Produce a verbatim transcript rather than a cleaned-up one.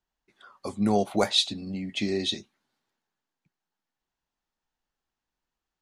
of northwestern New Jersey.